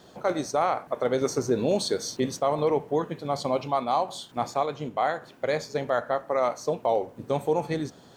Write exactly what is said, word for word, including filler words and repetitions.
localizar, através dessas denúncias, que ele estava no aeroporto internacional de Manaus, na sala de embarque, prestes a embarcar para São Paulo. Então foram realizados